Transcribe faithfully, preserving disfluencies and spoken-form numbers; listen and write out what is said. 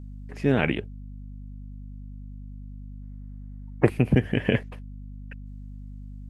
Diccionario.